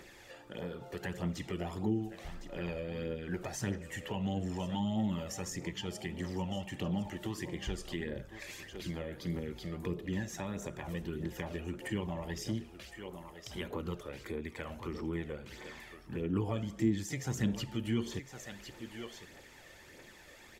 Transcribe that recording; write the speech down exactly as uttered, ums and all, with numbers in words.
Euh, peut-être un petit peu d'argot, euh, le passage du tutoiement au vouvoiement, euh, ça c'est quelque chose qui est du vouvoiement au tutoiement plutôt, c'est quelque chose qui, est, qui, me, qui, me, qui me botte bien, ça, ça permet de, de faire des ruptures dans le récit. Il y a quoi d'autre avec lesquels on peut jouer le, le, l'oralité, je sais que ça c'est un petit peu dur, c'est, ça, c'est un petit peu dur c'est...